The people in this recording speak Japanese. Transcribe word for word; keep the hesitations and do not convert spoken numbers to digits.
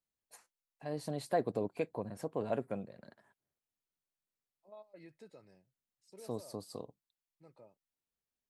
最初にしたいこと、僕結構ね、外で歩くんだよね。ああ、言ってたね。それはさ、そうそうそう。なんか